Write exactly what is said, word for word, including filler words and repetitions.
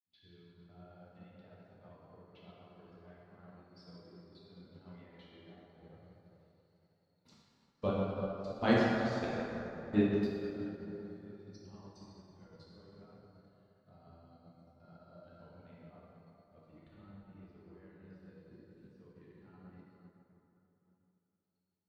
to uh, any depth about what uh, where his background and so his wisdom and how he actually got there. But uh, suffice it to say, his, his policies as far as growing up, um, uh, an opening up of the economy, his awareness that the, the Soviet economy